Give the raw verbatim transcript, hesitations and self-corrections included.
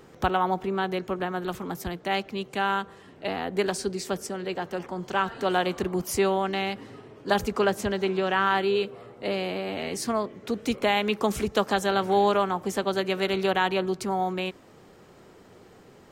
Parlavamo prima del problema della formazione tecnica, eh, della soddisfazione legata al contratto, alla retribuzione, l'articolazione degli orari, eh, sono tutti temi, conflitto a casa lavoro, no? Questa cosa di avere gli orari all'ultimo momento.